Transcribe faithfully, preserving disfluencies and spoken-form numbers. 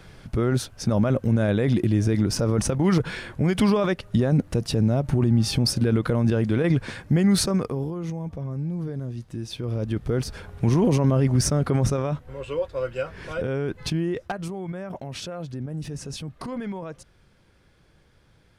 Pulse, c'est normal, on est à l'Aigle et les aigles ça vole, ça bouge. On est toujours avec Yann, Tatiana pour l'émission C'est de la locale en direct de l'Aigle, mais nous sommes rejoints par un nouvel invité sur Radio Pulse. Bonjour Jean-Marie Goussin, comment ça va ? Bonjour, ça va bien. Ouais. Euh, tu es adjoint au maire en charge des manifestations commémoratives.